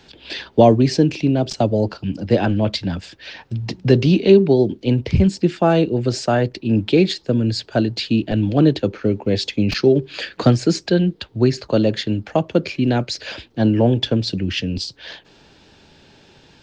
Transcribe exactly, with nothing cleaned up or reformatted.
While recent cleanups are welcome, they are not enough. The D A will intensify oversight, engage the municipality, and monitor progress to ensure consistent waste collection, proper cleanups, and long-term solutions.